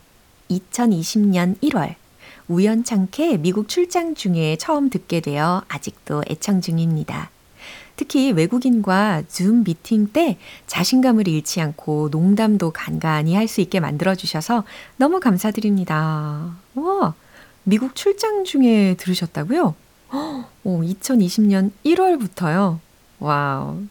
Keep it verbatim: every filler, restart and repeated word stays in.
이천이십 년 일월 우연찮게 미국 출장 중에 처음 듣게 되어 아직도 애청 중입니다. 특히 외국인과 줌 미팅 때 자신감을 잃지 않고 농담도 간간히 할 수 있게 만들어주셔서 너무 감사드립니다. 와, 미국 출장 중에 들으셨다고요? 오, 이천이십 년 일월부터요? 와우,